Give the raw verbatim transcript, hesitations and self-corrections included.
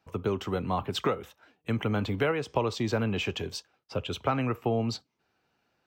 the build-to-rent market's growth, implementing various policies and initiatives, such as planning reforms,